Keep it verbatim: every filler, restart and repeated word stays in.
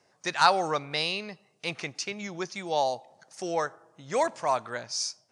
that I will remain and continue with you all for your progress